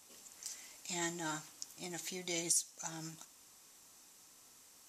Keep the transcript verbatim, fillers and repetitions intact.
And uh, in a few days, um,